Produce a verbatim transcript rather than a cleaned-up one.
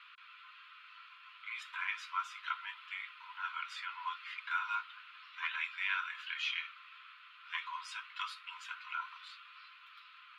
Esta es básicamente una versión modificada de la idea de Fréchet de conceptos insaturados.